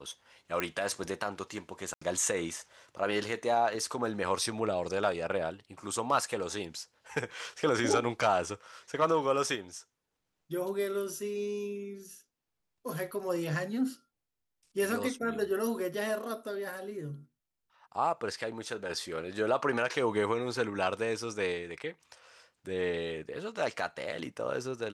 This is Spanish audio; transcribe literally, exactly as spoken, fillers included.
Y ahorita, después de tanto tiempo que salga el seis, para mí el G T A es como el mejor simulador de la vida real, incluso más que los Sims. Es que los Sims son un caso. ¿Sé cuándo jugó los Sims? Yo jugué los Sims hace como diez años. Y eso que Dios cuando mío. yo lo jugué ya hace rato había salido. Ah, pero es que hay muchas versiones. Yo la primera que jugué fue en un celular de esos de... ¿De qué? De, de esos de Alcatel y todo eso, de